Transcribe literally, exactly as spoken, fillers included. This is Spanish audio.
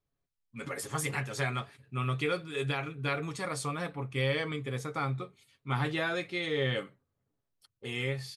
Me parece fascinante, o sea, no, no, no quiero dar, dar muchas razones de por qué me interesa tanto, más allá de que es